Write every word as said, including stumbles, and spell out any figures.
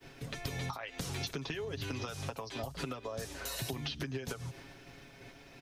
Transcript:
Hi, ich bin Theo, ich bin seit zweitausendachtzehn dabei und bin hier in der